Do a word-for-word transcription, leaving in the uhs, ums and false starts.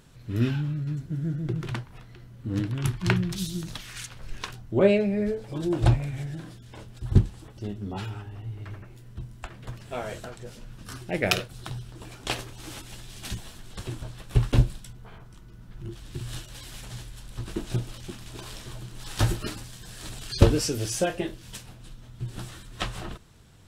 Mm-hmm. Mm-hmm. Where, oh where did my... Alright, I've got it. I got it. So this is the second